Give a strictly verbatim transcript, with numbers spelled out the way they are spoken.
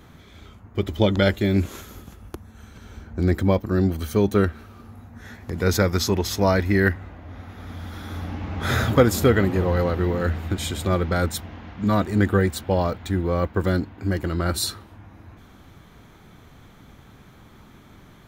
put the plug back in, and then come up and remove the filter. It does have this little slide here, but it's still going to get oil everywhere. It's just not a bad, not in a great spot to uh, prevent making a mess.